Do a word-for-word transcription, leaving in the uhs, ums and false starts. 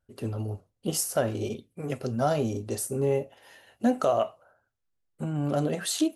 っていうのも一切やっぱないですね。なんか、うん、あの エフシー